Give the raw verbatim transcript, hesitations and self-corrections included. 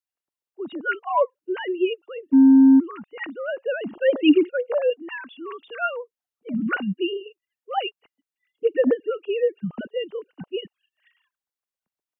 which is an old ninety-eight point Los Angeles, and I think it's like a national show. It's rugby, like, it's in the Los Angeles.